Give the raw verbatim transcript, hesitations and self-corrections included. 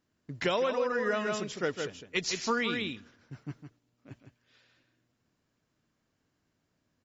Go and order your own subscription. It's free.